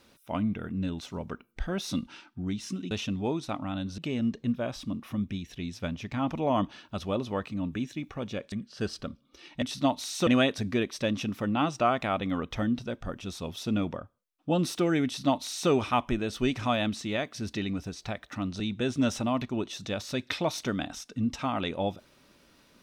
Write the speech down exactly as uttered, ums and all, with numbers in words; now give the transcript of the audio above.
founder Niels Robert Persson recently Vision woes that ran and gained investment from B three's venture capital arm, as well as working on B three projecting system. It's not so anyway, it's a good extension for NASDAQ, adding a return to their purchase of Cinnober. One story which is not so happy this week, how M C X is dealing with its tech transi business, an article which suggests a cluster mess entirely of